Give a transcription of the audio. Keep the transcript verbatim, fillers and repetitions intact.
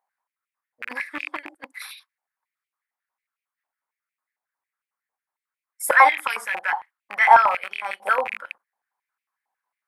سؤال فيصل بقى، ده اه اللي هيجاوب